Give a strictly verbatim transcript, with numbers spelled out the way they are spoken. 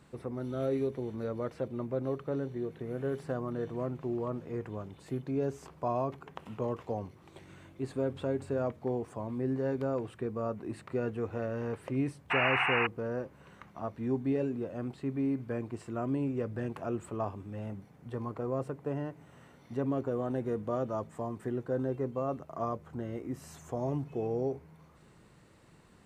तो समझ ना आई हो तो मेरा व्हाट्सएप नंबर नोट कर लें, zero three hundred seven eight one two one eight one C T S पाक डॉट कॉम। इस वेबसाइट से आपको फॉर्म मिल जाएगा। उसके बाद इसका जो है फ़ीस चार सौ रुपये आप यू बी एल या एम सी बी, बैंक इस्लामी या बैंक अल फलाह में जमा करवा सकते हैं। जमा करवाने के बाद आप फॉर्म फिल करने के बाद आपने इस फॉर्म को